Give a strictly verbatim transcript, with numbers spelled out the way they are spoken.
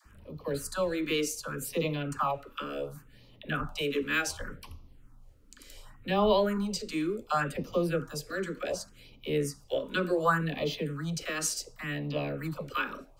of course, still rebased, so it's sitting on top of an updated master. Now all I need to do uh, to close up this merge request is, well, number one, I should retest and uh, recompile.